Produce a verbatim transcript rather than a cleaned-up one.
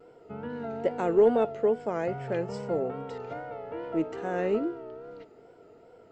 The aroma profile transformed with time.